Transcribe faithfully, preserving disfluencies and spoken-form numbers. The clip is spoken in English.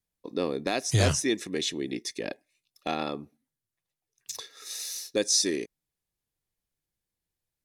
No, that's yeah. that's the information we need to get. Um, let's see.